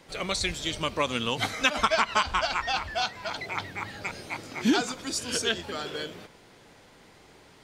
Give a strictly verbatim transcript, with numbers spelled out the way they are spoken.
I must introduce my brother-in-law. As a Bristol City fan, then.